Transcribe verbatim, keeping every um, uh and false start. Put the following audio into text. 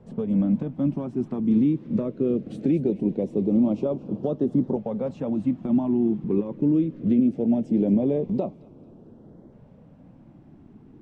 experimente pentru a se stabili dacă strigătul, ca să gândim așa, poate fi propagat și auzit pe malul lacului. Din informațiile mele, da.